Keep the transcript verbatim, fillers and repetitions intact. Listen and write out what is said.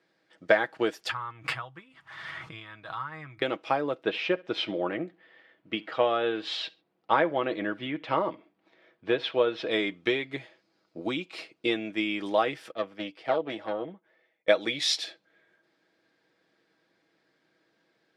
Back with Tom Kelby, and I am going to pilot the ship this morning because I want to interview Tom. This was a big week in the life of the Kelby home, at least